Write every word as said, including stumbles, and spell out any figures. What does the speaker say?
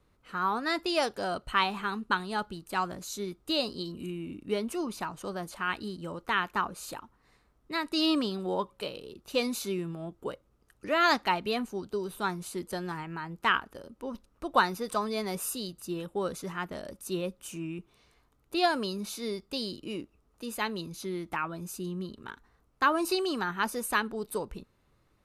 好，那第二个排行榜要比较的是电影与原著小说的差异，由大到小。那第一名我给《天使与魔鬼》，我觉得它的改编幅度算是真的还蛮大的，不不管是中间的细节或者是它的结局。第二名是《地狱》，第三名是《达文西密码》。《达文西密码》它是三部作品，